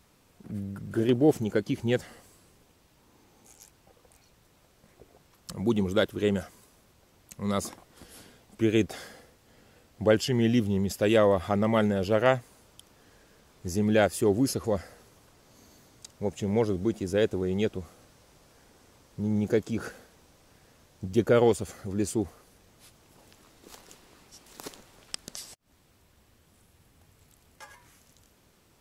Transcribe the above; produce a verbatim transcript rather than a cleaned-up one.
Грибов никаких нет. Будем ждать время. У нас перед большими ливнями стояла аномальная жара. Земля все высохла. В общем, может быть, из-за этого и нету никаких дикоросов в лесу.